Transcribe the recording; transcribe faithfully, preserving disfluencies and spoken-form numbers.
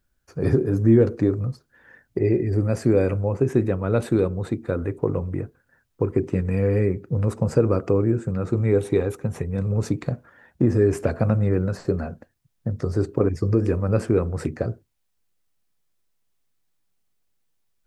es, es divertirnos. Eh, es una ciudad hermosa y se llama la ciudad musical de Colombia porque tiene unos conservatorios y unas universidades que enseñan música y se destacan a nivel nacional. Entonces, por eso nos llaman la ciudad musical.